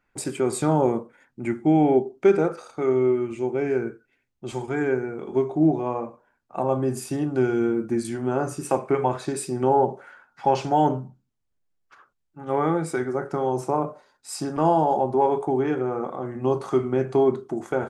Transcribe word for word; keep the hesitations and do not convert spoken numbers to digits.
situation, euh, du coup, peut-être euh, j'aurais j'aurais euh, recours à, à la médecine euh, des humains si ça peut marcher. Sinon, franchement, ouais, ouais, c'est exactement ça. Sinon, on doit recourir euh, à une autre méthode pour faire